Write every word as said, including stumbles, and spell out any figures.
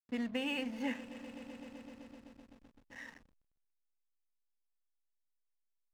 في البيج